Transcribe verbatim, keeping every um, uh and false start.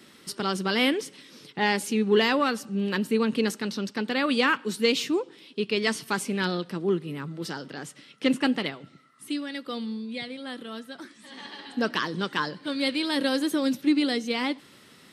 per als valents. Si voleu, ens diuen quines cançons cantareu, ja us deixo i que elles facin el que vulguin amb vosaltres. Què ens cantareu? Sí, bueno, com ja ha dit la Rosa... No cal, no cal. Com ja ha dit la Rosa, sou uns privilegiats.